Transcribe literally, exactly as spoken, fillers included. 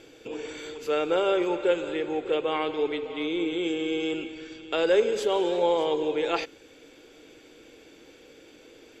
فما يكذبك بعد بالدين أليس الله بأحسن